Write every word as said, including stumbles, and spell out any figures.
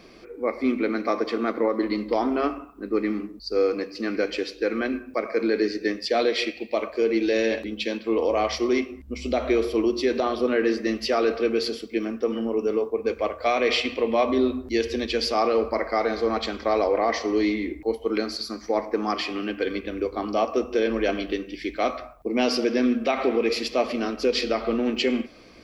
va fi implementată cel mai probabil din toamnă. Ne dorim să ne ținem de acest termen. Parcările rezidențiale și cu parcările din centrul orașului. Nu știu dacă e o soluție, dar în zonele rezidențiale trebuie să suplimentăm numărul de locuri de parcare și probabil este necesară o parcare în zona centrală a orașului. Costurile însă sunt foarte mari și nu ne permitem deocamdată. Terenul am identificat. Urmează să vedem dacă vor exista finanțări și dacă nu, în ce